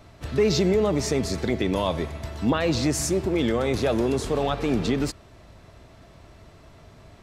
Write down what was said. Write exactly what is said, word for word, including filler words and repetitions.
Desde mil novecentos e trinta e nove, mais de cinco milhões de alunos foram atendidos